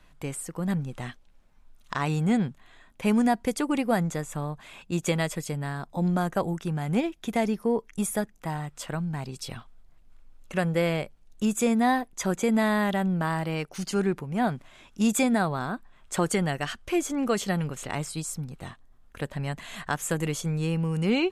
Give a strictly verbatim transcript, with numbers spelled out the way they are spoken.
떼쓰곤 합니다. 아이는 대문 앞에 쪼그리고 앉아서 이제나 저제나 엄마가 오기만을 기다리고 있었다처럼 말이죠. 그런데 이제나 저제나란 말의 구조를 보면 이제나와 저제나가 합해진 것이라는 것을 알 수 있습니다. 그렇다면 앞서 들으신 예문을